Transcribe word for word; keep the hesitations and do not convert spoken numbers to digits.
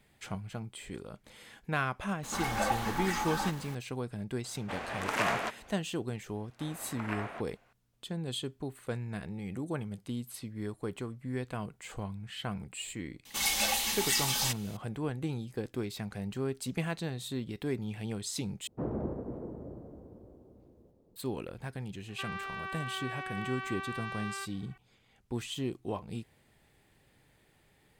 床上去了。哪怕现今，我必须说现今的社会可能对性比较开放，但是我跟你说，第一次约会真的是不分男女，如果你们第一次约会就约到床上去，这个状况呢，很多人另一个对象可能就会，即便他真的是也对你很有兴趣，做了，他跟你就是上床了，但是他可能就会觉得这段关系不是往一